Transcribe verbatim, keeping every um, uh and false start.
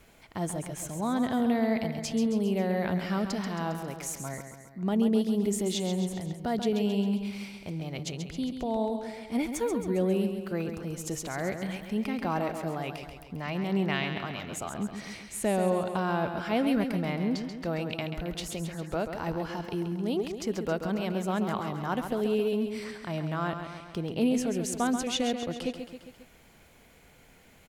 as like a salon owner and a team leader on how to have like smart money-making decisions and budgeting and managing people. And it's a really great place to start. And I think I got it for like nine ninety-nine on Amazon. So uh, highly recommend going and purchasing her book. I will have a link to the book on Amazon. Now, I am not affiliating. I am not getting any sort of sponsorship or kick